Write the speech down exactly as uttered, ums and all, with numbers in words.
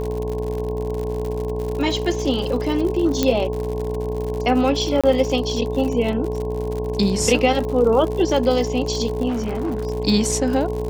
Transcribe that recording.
Mas, tipo assim, o que eu não entendi é... É um monte de adolescente de quinze anos. Isso. Brigando por outros adolescentes de quinze anos. Isso, uhum.